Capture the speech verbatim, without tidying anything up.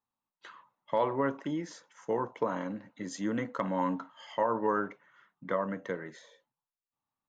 Holworthy's floor plan is unique among Harvard dormitories.